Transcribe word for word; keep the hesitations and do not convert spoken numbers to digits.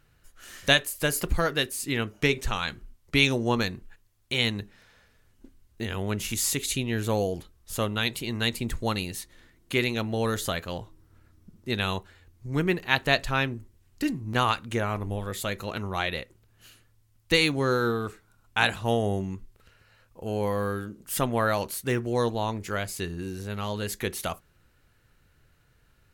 That's that's the part that's, you know, big time. Being a woman in, you know, when she's sixteen years old, so nineteen in nineteen twenties, getting a motorcycle. You know, women at that time did not get on a motorcycle and ride it. They were at home or somewhere else. They wore long dresses and all this good stuff.